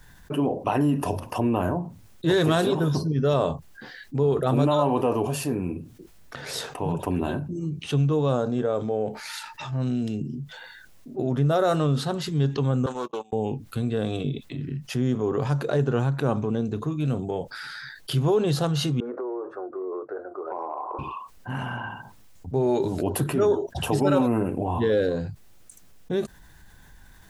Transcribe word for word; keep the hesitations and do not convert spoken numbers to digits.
좀 많이 덥, 덥나요? 예, 많이 어땠죠? 덥습니다. 뭐 라마단 동남아보다도 훨씬 더 덥나요? 정도가 아니라 뭐 한 우리나라는 삼십 몇 도만 넘어도 뭐 굉장히 주의보를 학 아이들을 학교 안 보내는데 거기는 뭐 기본이 삼십이 도 정도 되는 것 같아요. 뭐 어떻게 이 적응을 와. 예.